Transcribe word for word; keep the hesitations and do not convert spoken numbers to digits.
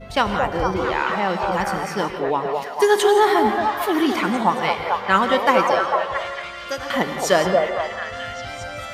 像马德里啊，还有其他城市的国王，真的穿得很富丽堂皇哎、欸，然后就带着，真的很真。